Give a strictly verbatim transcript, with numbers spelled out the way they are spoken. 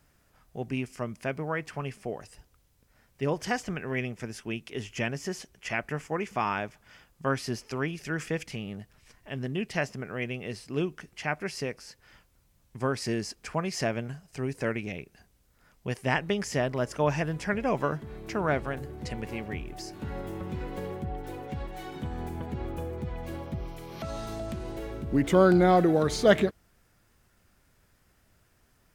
will be from February twenty-fourth. The Old Testament reading for this week is Genesis chapter forty-five, verses three through fifteen, and the New Testament reading is Luke chapter six, verses twenty-seven through thirty-eight. With that being said, let's go ahead and turn it over to Reverend Timothy Reeves. We turn now to our second